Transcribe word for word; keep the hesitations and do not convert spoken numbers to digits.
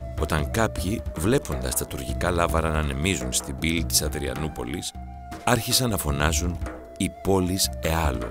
όταν κάποιοι, βλέποντας τα τουρκικά λάβαρα να ανεμίζουν στην πύλη της Αδριανούπολης, άρχισαν να φωνάζουν «Η πόλης Εάλλο».